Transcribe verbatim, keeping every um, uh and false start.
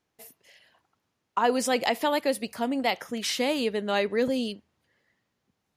I was like, I felt like I was becoming that cliche, even though I really